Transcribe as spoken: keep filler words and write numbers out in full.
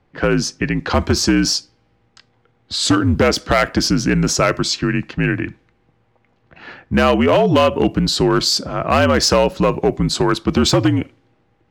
because it encompasses certain best practices in the cybersecurity community. Now, we all love open source. Uh, I myself love open source, but there's something